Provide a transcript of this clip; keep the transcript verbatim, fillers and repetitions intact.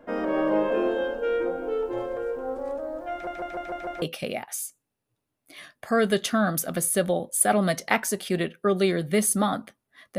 A K S. Per the terms of a civil settlement executed earlier this month,